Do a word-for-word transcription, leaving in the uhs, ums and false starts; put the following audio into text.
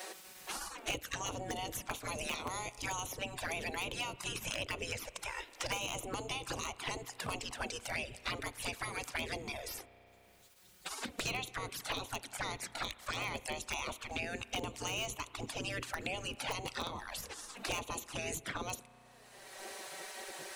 It's eleven minutes before the hour. You're listening to Raven Radio, K C A W Sitka. Today is Monday, July tenth, twenty twenty-three. I'm Brooke Safer with Raven News. Petersburg's Catholic Church caught fire Thursday afternoon in a blaze that continued for nearly ten hours. K F S K's Thomas